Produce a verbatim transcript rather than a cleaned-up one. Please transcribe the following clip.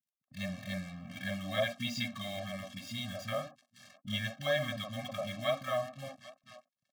en, en, en lugares físicos, en oficinas, ¿sabes? Y después me tocó, igual trabajo